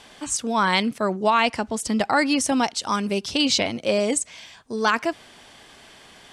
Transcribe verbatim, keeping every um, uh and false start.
Last one for why couples tend to argue so much on vacation is lack of